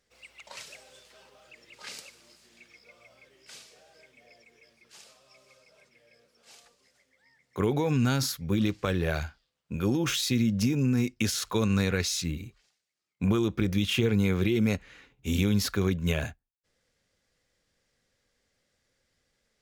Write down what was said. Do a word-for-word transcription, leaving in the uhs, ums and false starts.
Кругом нас были поля, глушь серединной исконной России. Было предвечернее время июньского дня.